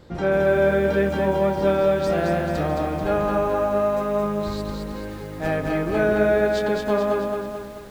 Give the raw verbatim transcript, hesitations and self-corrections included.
Burning waters that are lost, have you urged upon